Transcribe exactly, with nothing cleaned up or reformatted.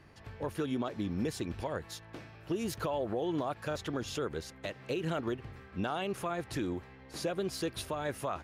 or feel you might be missing parts, please call Roland Lock Customer Service at eight hundred, nine five two, seven six five five.